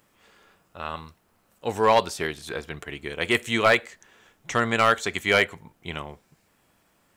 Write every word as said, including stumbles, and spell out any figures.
Um, overall, the series has been pretty good. Like if you like tournament arcs, like if you like, you know,